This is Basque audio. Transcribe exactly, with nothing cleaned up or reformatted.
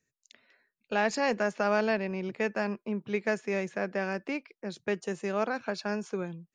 Lasa eta Zabalaren hilketan inplikazioa izateagatik espetxe zigorra jasan zuen.